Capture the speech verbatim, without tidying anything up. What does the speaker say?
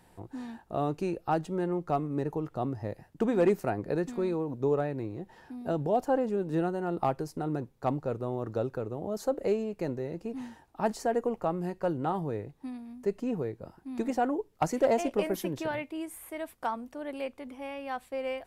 कि ਅੱਜ ਮੈਨੂੰ ਕੰਮ ਮੇਰੇ ਕੋਲ ਕੰਮ ਹੈ ਟੂ ਬੀ ਵੈਰੀ ਫਰੈਂਕ ਇਹਦੇ 'ਚ ਕੋਈ ਦੋ ਰਾਏ ਨਹੀਂ ਹੈ ਬਹੁਤ ਸਾਰੇ ਜੋ ਜਿਨ੍ਹਾਂ ਦੇ ਨਾਲ ਆਰਟਿਸਟ ਨਾਲ ਮੈਂ ਕੰਮ ਕਰਦਾ ਹਾਂ ਔਰ ਗੱਲ ਕਰਦਾ ਹਾਂ ਉਹ ਸਭ ਇਹੀ ਕਹਿੰਦੇ ਹੈ ਕਿ ਅੱਜ ਸਾਡੇ ਕੋਲ ਕੰਮ ਹੈ ਕੱਲ ਨਾ ਹੋਏ ਤੇ ਕੀ ਹੋਏਗਾ ਕਿਉਂਕਿ ਸਾਨੂੰ ਅਸੀਂ ਤਾਂ ਐਸੀ ਪ੍ਰੋਫੈਸ਼ਨ ਇਨਸਿਕਿਉਰਿਟੀਜ਼ ਸਿਰਫ ਕੰਮ ਤੋਂ ਰਿਲੇਟਡ ਹੈ ਜਾਂ ਫਿਰ